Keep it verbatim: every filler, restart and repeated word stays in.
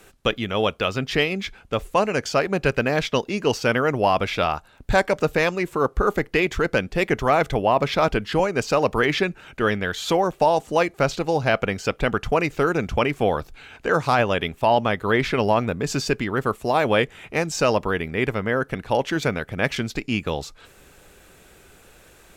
But you know what doesn't change? The fun and excitement at the National Eagle Center in Wabasha. Pack up the family for a perfect day trip and take a drive to Wabasha to join the celebration during their Soar Fall Flight Festival happening September twenty-third and twenty-fourth. They're highlighting fall migration along the Mississippi River Flyway and celebrating Native American cultures and their connections to eagles.